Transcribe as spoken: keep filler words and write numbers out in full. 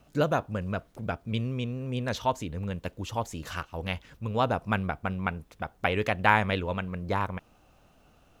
แล้วแบบเหมือนแบบแบบมิ้นมิ้นมิ้นอะชอบสีน้ำเงินแต่กูชอบสีขาวไงมึงว่าแบบมันแบบมันมันแบบไปด้วยกันได้ไหมหรือว่ามันมันยากไหม